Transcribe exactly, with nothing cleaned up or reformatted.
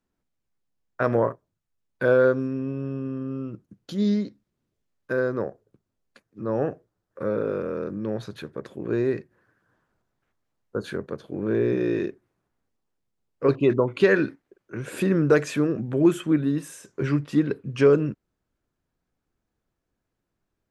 À moi. Euh, qui... euh, non. Non. Euh, non, ça tu vas pas trouver. Ça tu vas pas trouver. Ok, dans quel film d'action Bruce Willis joue-t-il John?